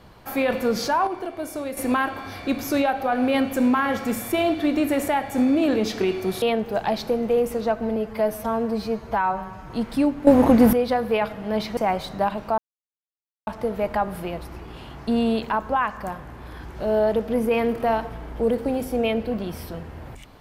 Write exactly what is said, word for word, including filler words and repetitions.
A Verde já ultrapassou esse marco e possui atualmente mais de cento e dezessete mil inscritos. As tendências da comunicação digital e que o público deseja ver nas redes sociais da Record T V Cabo Verde. E a placa uh, representa o reconhecimento disso.